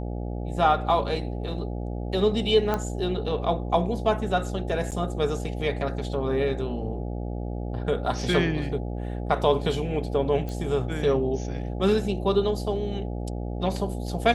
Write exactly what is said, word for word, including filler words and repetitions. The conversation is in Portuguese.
Exato. Eu, eu não diria... Nas, eu, eu, alguns batizados são interessantes, mas eu sei que vem aquela questão aí do... A questão católica junto, então não precisa sim, ser o... Sim. Mas assim, quando não são... Não são, são